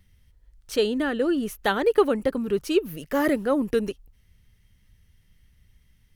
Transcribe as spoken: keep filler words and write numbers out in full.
చైనాలో ఈ స్థానిక వంటకం రుచి వికారంగా ఉంటుంది.